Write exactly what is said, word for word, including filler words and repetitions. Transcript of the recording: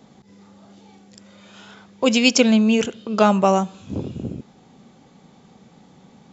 удивительный мир гамбола